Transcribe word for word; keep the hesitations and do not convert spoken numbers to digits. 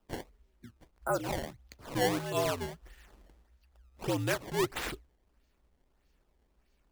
Okay. So, um, so Netflix